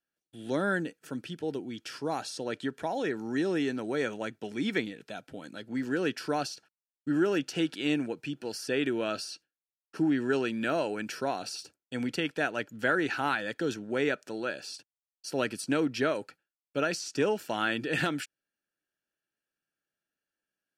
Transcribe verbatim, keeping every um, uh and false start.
learn from people that we trust. So like, you're probably really in the way of like believing it at that point. Like we really trust, we really take in what people say to us, who we really know and trust. And we take that like very high. That goes way up the list. So like, it's no joke, but I still find, and I'm